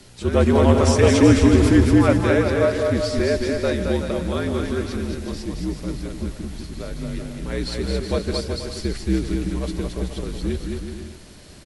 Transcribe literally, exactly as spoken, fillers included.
Isso dá de uma nota sete, eu fiz uma dez, eu acho que sete está em bom tamanho, a gente conseguiu fazer tudo que precisaria. Mas você pode ter certeza que nós temos que fazer